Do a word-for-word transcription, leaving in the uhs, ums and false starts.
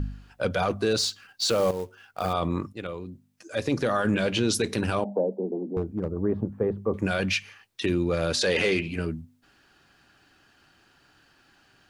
about this. So, um, you know, I think there are nudges that can help. Right? The, you know, the recent Facebook nudge to uh, say, hey, you know,